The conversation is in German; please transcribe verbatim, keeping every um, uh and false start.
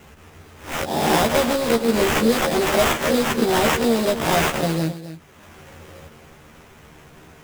Außerdem dokumentiert eine festgelegten Leistung in der Preisträger.